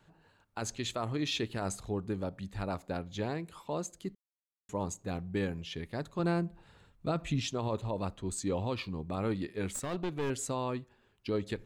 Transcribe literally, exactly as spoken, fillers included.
از کشورهای شکست خورده و بی‌طرف در جنگ خواست که فرانس در برن شرکت کنند و پیشنهادها و توصیه‌هاشون رو برای ارسال به ورسای، جایی که